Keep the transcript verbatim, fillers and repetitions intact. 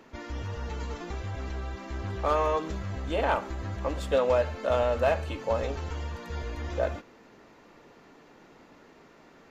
Um, yeah, I'm just gonna let uh, that keep playing. That